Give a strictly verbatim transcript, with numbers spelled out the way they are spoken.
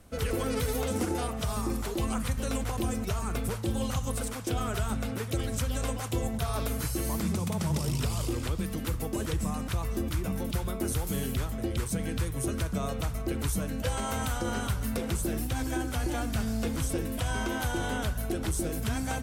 Llegó el ritmo de Zacata, toda la gente lo va a bailar, por todos lados se escuchará, la intervención ya lo va a tocar. Dice mamita vamos a bailar, remueve tu cuerpo para allá y para acá, mira cómo me empezó a menear. Yo sé que te gusta el tacata, te gusta el ta, te gusta el taca, taca, ta, te gusta el ta, te gusta el taca.